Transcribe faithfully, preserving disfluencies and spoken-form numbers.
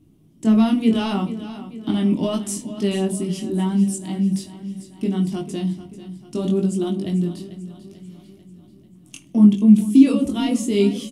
Da waren wir da, an einem Ort, der sich Land's End genannt hatte, dort wo das Land endet. Und um vier Uhr dreißig